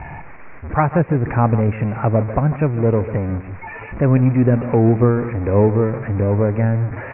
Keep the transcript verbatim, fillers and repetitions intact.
Process is a combination of a bunch of little things that when you do them over and over and over again,